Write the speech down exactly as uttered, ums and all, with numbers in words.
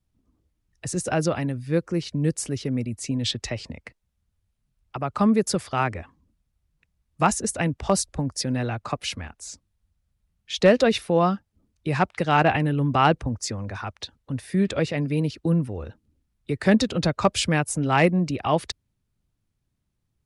Es ist also eine wirklich nützliche medizinische Technik. Aber kommen wir zur Frage: Was ist ein postpunktioneller Kopfschmerz? Stellt euch vor, ihr habt gerade eine Lumbalpunktion gehabt und fühlt euch ein wenig unwohl. Ihr könntet unter Kopfschmerzen leiden, die auftauchen